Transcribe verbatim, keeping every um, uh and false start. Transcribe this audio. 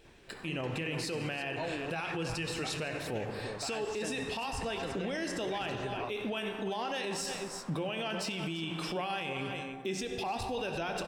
you know, getting so mad, that was disrespectful. So is it possible, like, where's the line? It, when Lana is going on T V crying, is it possible that that's